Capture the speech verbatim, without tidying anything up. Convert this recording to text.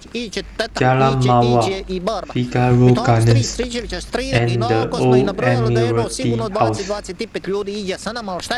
Jalan Mawar, Figaro Gardens, and the Old Admiralty House.